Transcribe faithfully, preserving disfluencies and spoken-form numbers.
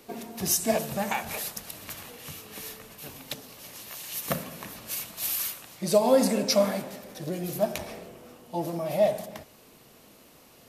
to step back. He's always going to try to bring it back over my head.